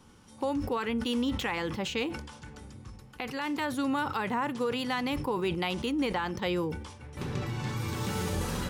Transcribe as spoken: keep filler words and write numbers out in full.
Home ક્વોરન્ટીનની trial થશે. Atlanta ઝૂમાં અઢાર ગોરિલાને Covid nineteen નિદાન થયું.